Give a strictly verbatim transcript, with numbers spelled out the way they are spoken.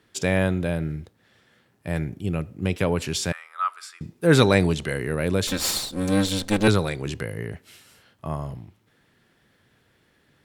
understand and and you know make out what you're saying. And obviously, there's a language barrier, right? Let's just there's just there's a language barrier. Um,